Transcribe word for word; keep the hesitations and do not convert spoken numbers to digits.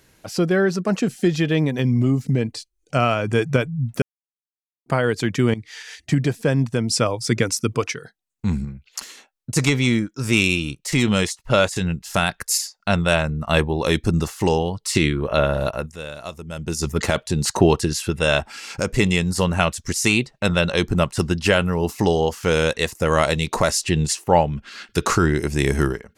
So there is a bunch of fidgeting and, and movement uh, that, that the pirates are doing to defend themselves against the butcher. Mm-hmm. To give you the two most pertinent facts, and then I will open the floor to uh, the other members of the captain's quarters for their opinions on how to proceed, and then open up to the general floor for if there are any questions from the crew of the Uhuru.